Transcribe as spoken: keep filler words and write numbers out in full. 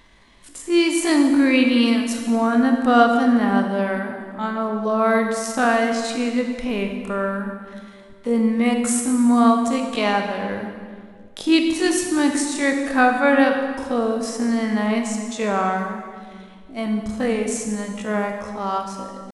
These ingredients one above another on a large-sized sheet of paper, then mix them well together. Keep this mixture covered up close in a nice jar and place in a dry closet.